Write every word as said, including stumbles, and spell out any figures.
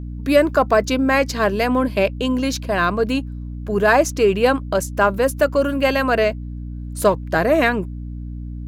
European कपाची match हारले म्हूण हे English खेळांमदीं पुराय स्टेडियम अस्ताव्यस्त करून गेले मरे. सोबता रे हेंक.